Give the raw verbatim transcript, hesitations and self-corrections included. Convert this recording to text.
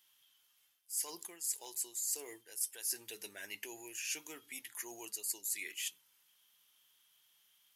Sulkers also served as president of the Manitoba Sugar Beet Growers Association.